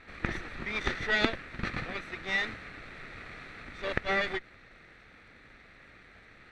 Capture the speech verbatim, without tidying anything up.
This is beaver trout once again. So far we